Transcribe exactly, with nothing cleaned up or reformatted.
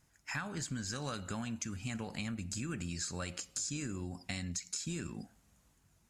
How is Mozilla going to handle ambiguities like Q and Q?